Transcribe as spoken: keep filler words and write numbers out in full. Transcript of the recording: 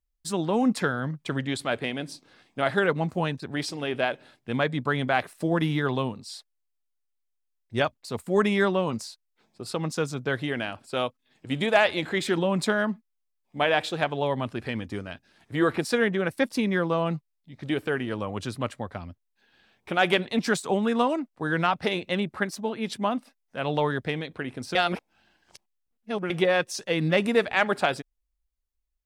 use a loan term to reduce my payments. You know, I heard at one point recently that they might be bringing back forty-year loans. Yep, so forty-year loans. So someone says that they're here now. So if you do that, you increase your loan term, you might actually have a lower monthly payment doing that. If you were considering doing a fifteen-year loan, you could do a thirty-year loan, which is much more common. Can I get an interest-only loan where you're not paying any principal each month? That'll lower your payment pretty considerably. You'll get a negative amortizing